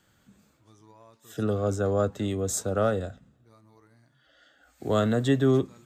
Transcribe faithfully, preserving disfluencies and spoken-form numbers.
في الغزوات والسرايا. ونجد